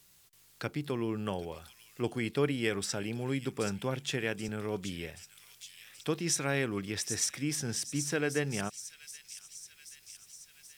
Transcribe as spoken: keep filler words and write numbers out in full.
Capitolul nouă. Locuitorii Ierusalimului după întoarcerea din robie. Tot Israelul este scris în spițele de neam